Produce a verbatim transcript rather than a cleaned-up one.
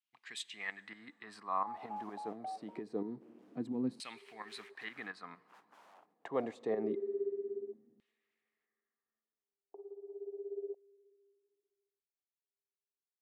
Christianity, Islam, Hinduism, Sikhism, as well as some forms of paganism, to understand the